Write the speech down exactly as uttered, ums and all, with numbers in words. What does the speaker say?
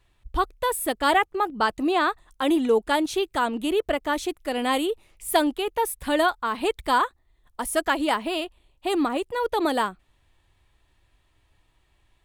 फक्त सकारात्मक बातम्या आणि लोकांची कामगिरी प्रकाशित करणारी संकेतस्थळं आहेत का असं काही आहे हे माहीत नव्हतं मला.